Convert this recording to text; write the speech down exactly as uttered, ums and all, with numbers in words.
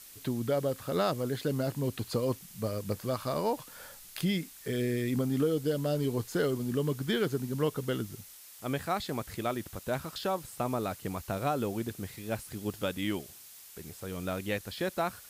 תעודה בהתחלה, אבל יש להם מעט מאוד תוצאות בטווח הארוך, כי אם אני לא יודע מה אני רוצה, או אם אני לא מגדיר את זה, אני גם לא אקבל את זה. המחאה שמתחילה להתפתח עכשיו, שמה לה כמטרה להוריד את מחירי השכירות והדיור. בניסיון להרגיע את השטח,